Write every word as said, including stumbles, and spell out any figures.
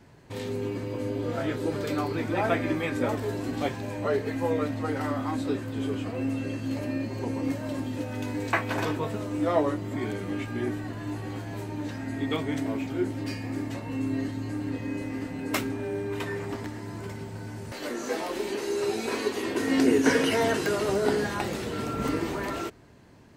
Ja, je komt meteen af en ik kijk je de mensen. Hoi. Hoi, ik wil een twee aanstekertjes of zo. Wat was het? Ja hoor. vier euro alsjeblieft. Ik dank u. Alsjeblieft. It's a candle.